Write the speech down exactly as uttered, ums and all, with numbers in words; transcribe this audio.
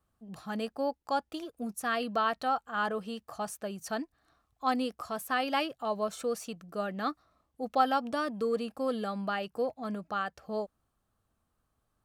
भनेको कति उचाइबाट आरोही खस्दैछन् अनि खसाइलाई अवशोषित गर्न उपलब्ध दोरीको लम्बाइको अनुपात हो।